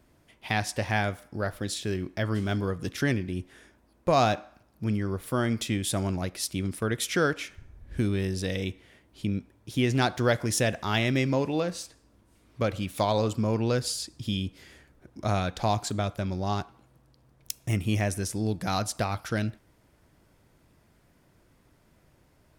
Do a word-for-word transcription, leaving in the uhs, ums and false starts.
has to have reference to every member of the Trinity. But when you're referring to someone like Stephen Furtick's church, who is a, he, he has not directly said, I am a modalist, but he follows modalists. He uh, talks about them a lot. And he has this little God's doctrine.